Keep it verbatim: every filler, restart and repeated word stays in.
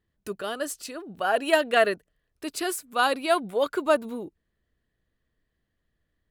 دکانس چھ واریاہ گرد تہٕ چھس واریاہ ووکھٕ بدبو۔